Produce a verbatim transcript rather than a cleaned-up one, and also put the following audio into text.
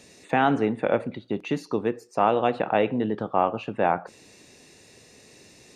Im Fernsehen veröffentlichte Szyszkowitz zahlreiche eigene literarische Werke.